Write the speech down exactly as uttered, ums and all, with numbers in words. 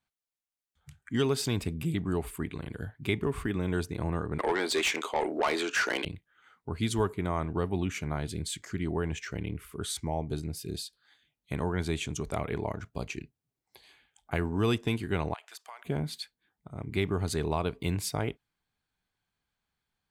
You're listening to Gabriel Friedlander. Gabriel Friedlander is the owner of an organization called Wiser Training, where he's working on revolutionizing security awareness training for small businesses and organizations without a large budget. I really think you're going to like this podcast. Um, Gabriel has a lot of insight